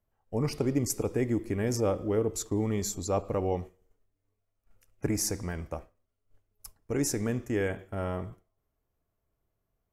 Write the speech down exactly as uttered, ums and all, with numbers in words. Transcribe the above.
Ono što vidim strategiju Kineza u Europskoj uniji su zapravo tri segmenta. Prvi segment je uh,